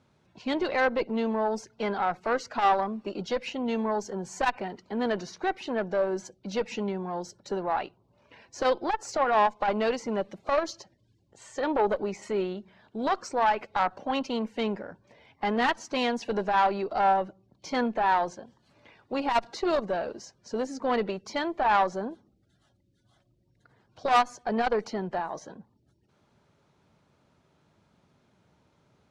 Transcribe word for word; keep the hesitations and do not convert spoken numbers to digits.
Hindu Arabic numerals in our first column, the Egyptian numerals in the second, and then a description of those Egyptian numerals to the right. So let's start off by noticing that the first symbol that we see looks like our pointing finger, and that stands for the value of ten thousand. We have two of those, so this is going to be ten thousand plus another ten thousand.